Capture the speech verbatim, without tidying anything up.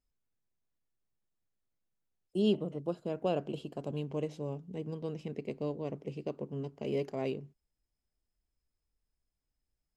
Y pues te puedes quedar cuadraplégica también por eso. Hay un montón de gente que quedó cuadraplégica por una caída de caballo.